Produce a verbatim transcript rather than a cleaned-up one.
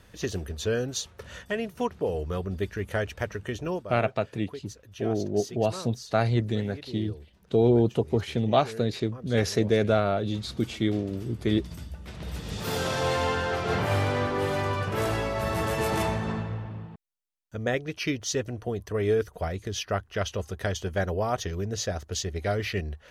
Cara, Patrick, o, o assunto tá rendendo aqui. Tô, tô curtindo bastante essa ideia da, de discutir o... o A magnitude seven point three earthquake has struck just off the coast of Vanuatu in the South Pacific Ocean.